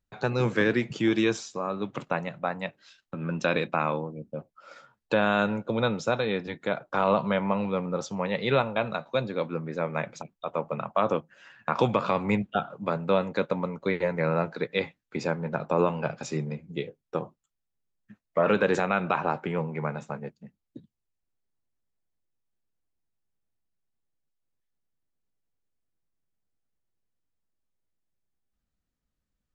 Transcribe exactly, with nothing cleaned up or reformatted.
Akan very curious, selalu bertanya-tanya dan mencari tahu gitu. Dan kemungkinan besar ya juga kalau memang benar-benar semuanya hilang kan, aku kan juga belum bisa naik pesawat ataupun apa tuh. Aku bakal minta bantuan ke temenku yang di luar negeri, eh bisa minta tolong nggak ke sini gitu. Baru dari sana entahlah bingung gimana selanjutnya.